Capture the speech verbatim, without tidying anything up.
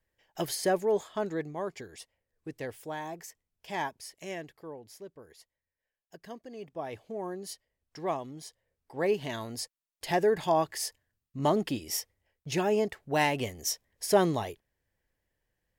of several hundred marchers with their flags, caps, and curled slippers, accompanied by horns, drums, greyhounds, tethered hawks, monkeys, giant wagons, sunlight,